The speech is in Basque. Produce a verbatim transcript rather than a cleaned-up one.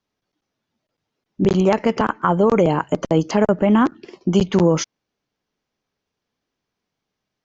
Bilaketa, adorea eta itxaropena ditu oso.